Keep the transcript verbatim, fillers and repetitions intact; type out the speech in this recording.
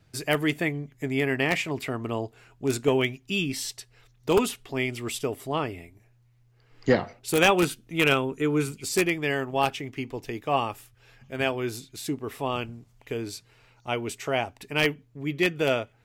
Everything in the international terminal was going east. Those planes were still flying. Yeah. So that was, you know, it was sitting there and watching people take off, and that was super fun because I was trapped. And I we did the